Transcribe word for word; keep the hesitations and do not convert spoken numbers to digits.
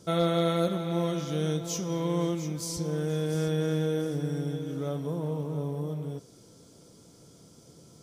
هر مژه چون سیل روانه